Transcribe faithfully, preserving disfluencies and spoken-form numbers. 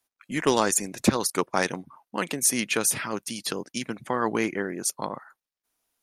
Utilizing the telescope item, one can see just how detailed even far-away areas are.